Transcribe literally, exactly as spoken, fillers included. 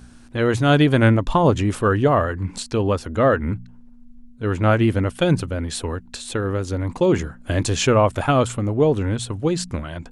There was not even an apology for a yard, still less a garden. There was not even a fence of any sort to serve as an enclosure and to shut off the house from the wilderness of wasteland.